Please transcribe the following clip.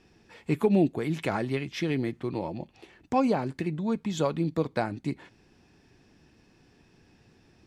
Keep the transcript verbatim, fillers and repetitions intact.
E comunque il Cagliari ci rimette un uomo. Poi altri due episodi importanti.